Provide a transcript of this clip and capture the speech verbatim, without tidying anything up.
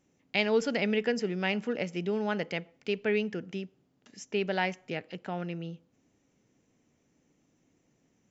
And also the Americans will be mindful as they don't want the tap- tapering to destabilise their economy.